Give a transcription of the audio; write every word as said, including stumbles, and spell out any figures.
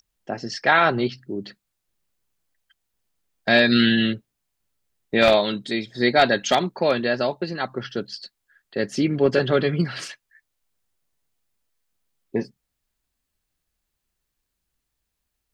Das ist gar nicht gut. Ähm, ja, und ich sehe gerade, der Trump-Coin, der ist auch ein bisschen abgestützt. Der hat sieben Prozent heute minus. Ist,